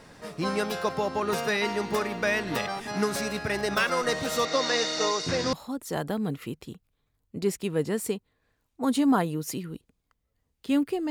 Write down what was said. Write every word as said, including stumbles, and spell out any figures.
Il mio amico popolo sveglio un po' ribelle, non si riprende ma non è più sottomesso se non... बहुत ज़्यादा मनफी थी, जिसकी वजह से मुझे मायूसी हुई, क्योंकि मैं